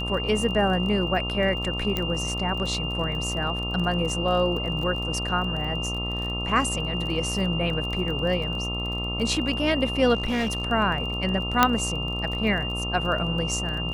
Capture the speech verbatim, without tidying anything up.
for Isabella knew what character Peter was establishing for himself among his low and worthless comrades, passing under the assumed name of Peter Williams, and she began to feel a parent's pride in the promising appearance of her only son.